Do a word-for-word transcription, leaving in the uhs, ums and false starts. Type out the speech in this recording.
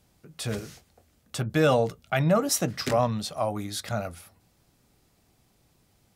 to to build, I noticed the drums always kind of